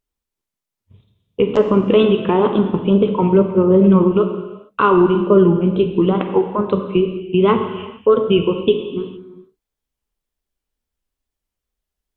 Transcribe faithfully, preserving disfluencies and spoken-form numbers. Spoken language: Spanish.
Está contraindicada en pacientes con bloqueo del nódulo auriculoventricular o con toxicidad por digoxina.